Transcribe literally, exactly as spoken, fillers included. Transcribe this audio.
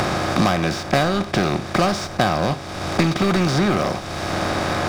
minus L to plus L, including zero.